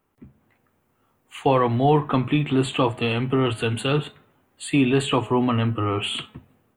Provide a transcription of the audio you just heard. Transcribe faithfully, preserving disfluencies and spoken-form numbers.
For a more complete list of the emperors themselves, see List of Roman emperors.